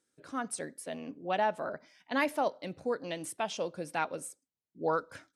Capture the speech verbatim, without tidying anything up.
concerts and whatever. And I felt important and special because that was work